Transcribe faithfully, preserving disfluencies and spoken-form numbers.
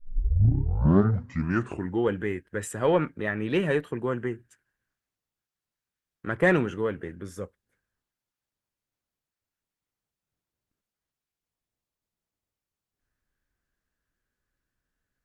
ممكن يدخل جوه البيت، بس هو م- يعني ليه هيدخل جوه البيت؟ مكانه مش جوه البيت بالظبط.